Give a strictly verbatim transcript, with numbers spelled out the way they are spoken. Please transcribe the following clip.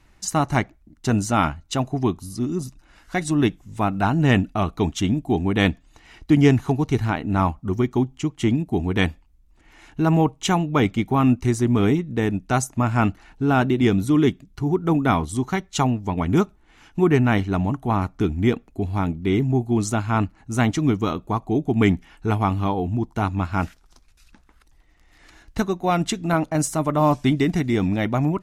sa thạch, trần giả trong khu vực giữ khách du lịch và đá nền ở cổng chính của ngôi đền. Tuy nhiên, không có thiệt hại nào đối với cấu trúc chính của ngôi đền. Là một trong bảy kỳ quan thế giới mới, đền Taj Mahal là địa điểm du lịch thu hút đông đảo du khách trong và ngoài nước. Ngôi đền này là món quà tưởng niệm của Hoàng đế Mughal Jahan dành cho người vợ quá cố của mình là Hoàng hậu Mumtaz Mahal. Theo cơ quan chức năng El Salvador, tính đến thời điểm ngày ba mươi mốt